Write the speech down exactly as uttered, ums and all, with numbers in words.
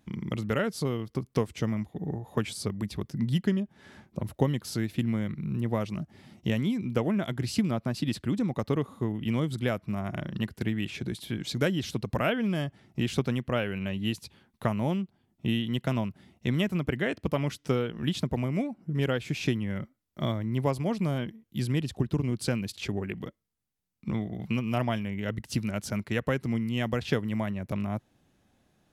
разбираются, то, то в чем им хочется быть вот гиками, там, в комиксы, фильмы, неважно. И они довольно агрессивно относились к людям, у которых иной взгляд на некоторые вещи. То есть всегда есть что-то правильное, есть что-то неправильное, есть канон и не канон. И меня это напрягает, потому что лично по моему мироощущению невозможно измерить культурную ценность чего-либо. Ну, нормальной, объективной оценкой. Я поэтому не обращаю внимания там на